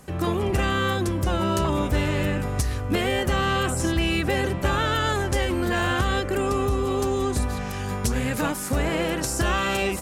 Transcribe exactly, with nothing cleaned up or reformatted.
Con gran poder me das libertad en la cruz, nueva fuerza y